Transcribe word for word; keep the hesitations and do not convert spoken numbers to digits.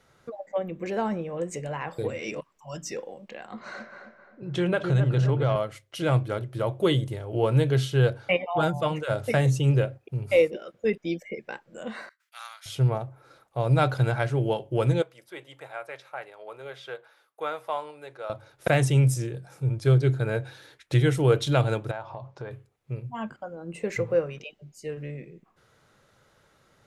说你不知道你游了几个来对，回，游了多久，这样。嗯就是那可能你的手表质量比较比较贵一点，我那个是没官有，方的最低翻新的，嗯，配的最低配版的。是吗？哦，那可能还是我我那个比最低配还要再差一点，我那个是官方那个翻新机，嗯，就就可能的确是我的质量可能不太好，对，嗯那可能确实会嗯。有一定的几率。